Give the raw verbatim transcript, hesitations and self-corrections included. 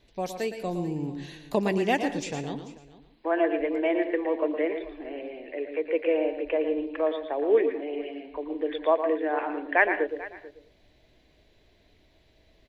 Posta, i com, com anirà tot això, no? Bueno, evidentment estem molt contents. Eh, el fet de que, de que hagin inclòs Saüll eh, com un dels pobles amb encant.